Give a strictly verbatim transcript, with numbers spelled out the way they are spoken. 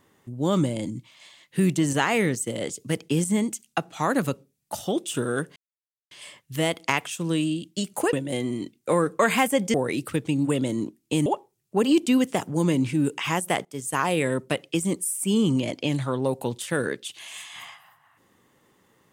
woman who desires it, but isn't a part of a culture that actually equips women or or has a for equipping women in. What do you do with that woman who has that desire but isn't seeing it in her local church?